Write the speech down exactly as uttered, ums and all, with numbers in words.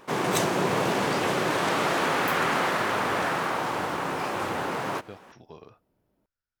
Pour, euh,